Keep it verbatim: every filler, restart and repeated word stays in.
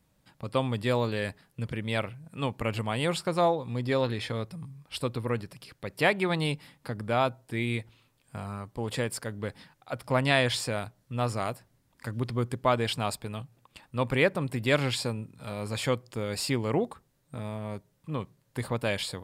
Потом мы делали, например, ну, про отжимания я уже сказал, мы делали еще там что-то вроде таких подтягиваний, когда ты, э, получается, как бы отклоняешься назад, как будто бы ты падаешь на спину, но при этом ты держишься э, за счет силы рук, э, ну, ты хватаешься